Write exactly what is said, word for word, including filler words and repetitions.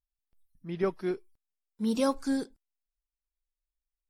魅力、魅力。